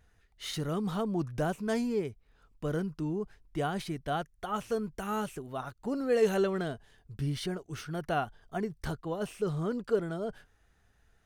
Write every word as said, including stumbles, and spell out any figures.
श्रम हा मुद्दाच नाहीये, परंतु त्या शेतात तासन्तास वाकून वेळ घालवणं, भीषण उष्णता आणि थकवा सहन करणं